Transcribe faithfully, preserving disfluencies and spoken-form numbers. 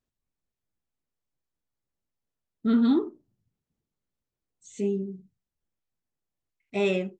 Uhum. Sim. É.